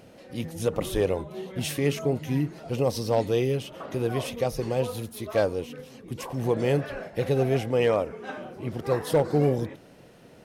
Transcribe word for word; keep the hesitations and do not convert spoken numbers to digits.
e que desapareceram. Isto fez com que as nossas aldeias cada vez ficassem mais desertificadas, que o despovoamento é cada vez maior e, portanto, só com o